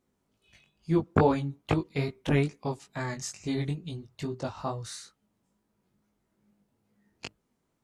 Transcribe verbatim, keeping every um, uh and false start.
You point to a trail of ants leading into the house.